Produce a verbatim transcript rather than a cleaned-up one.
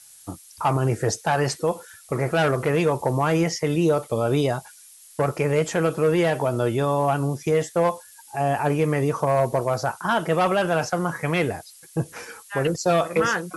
a manifestar esto, porque claro, lo que digo, como hay ese lío todavía, porque de hecho el otro día cuando yo anuncié esto, eh, alguien me dijo por WhatsApp, ah, que va a hablar de las almas gemelas. Por eso es,